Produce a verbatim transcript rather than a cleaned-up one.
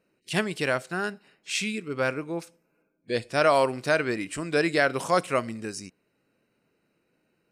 کمی که رفتن شیر به بره گفت بهتر آرومتر بری چون داری گرد و خاک را میندازی.